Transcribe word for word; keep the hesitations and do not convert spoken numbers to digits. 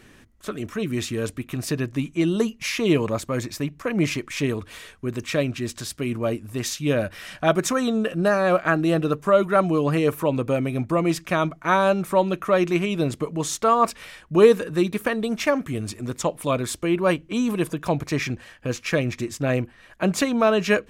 certainly in previous years, be considered the Elite Shield. I suppose it's the Premiership Shield with the changes to Speedway this year. Uh, between now and the end of the programme, we'll hear from the Birmingham Brummies camp and from the Cradley Heathens, but we'll start with the defending champions in the top flight of Speedway, even if the competition has changed its name, and team manager